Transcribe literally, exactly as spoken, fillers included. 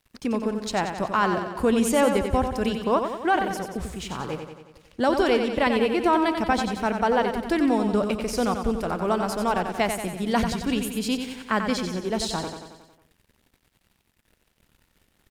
L'ultimo concerto al Coliseo de Porto Rico lo ha reso ufficiale. L'autore di brani reggaeton capaci di far ballare tutto il mondo e che sono appunto la colonna sonora di feste e villaggi turistici ha deciso di lasciare